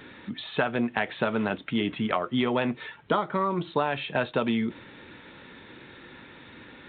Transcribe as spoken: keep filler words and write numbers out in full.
seven x seven, that's P A T R E O N dot com slash S W